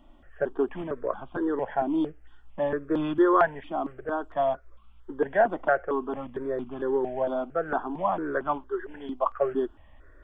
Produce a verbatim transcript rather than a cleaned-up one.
سەرکەوتونە بۆ حەسەنی ڕوحانی دەیبێوان نیشان بدا کە دەرگا دەکاتەوە بەرەو دنیای دەرەوە وەلا بەر لە هەمووان لەگەڵ دژمنی بە قەولێک